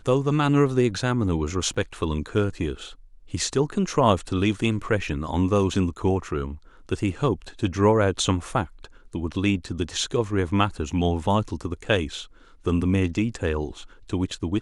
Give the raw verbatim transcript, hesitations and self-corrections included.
Though the manner of the examiner was respectful and courteous, he still contrived to leave the impression on those in the courtroom that he hoped to draw out some fact that would lead to the discovery of matters more vital to the case than the mere details to which the witness